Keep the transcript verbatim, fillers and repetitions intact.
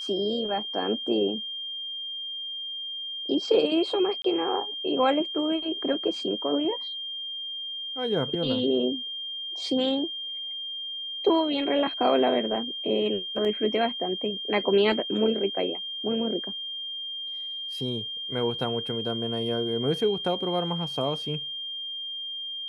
Sí, bastante. Hice eso más que nada. Igual estuve creo que cinco días Ah, ya, piola. y sí, estuvo bien relajado, la verdad. Eh, lo disfruté bastante. La comida muy rica ya, muy, muy rica. Sí, me gusta mucho a mí también allá. Me hubiese gustado probar más asado, sí.